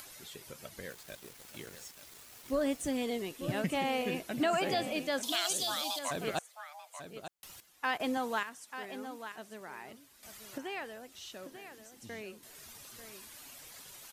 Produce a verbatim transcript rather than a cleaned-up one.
the shape of a bear's head with ears. Well, it's a hidden Mickey, okay? no, it does. It does. It does. It does. Uh, in the last room uh, in the last of the ride, because they are they're like show. They are. They're like it's very, very.